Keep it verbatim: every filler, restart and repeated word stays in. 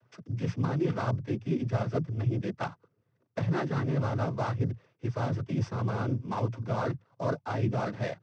جسمانی رابطے کی اجازت نہیں دیتا۔ پہنا جانے والا واحد حفاظتی سامان ماؤتھ گارڈ اور آئی گارڈ ہے۔